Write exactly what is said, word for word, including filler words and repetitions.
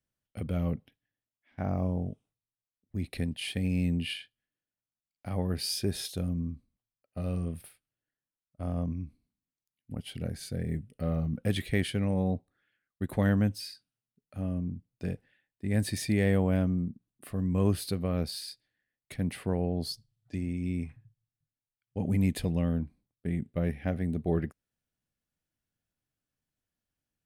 about how we can change our system of, um, what should I say, um, educational requirements. Um, the, the N C C A O M, for most of us, controls the what we need to learn by, by having the board.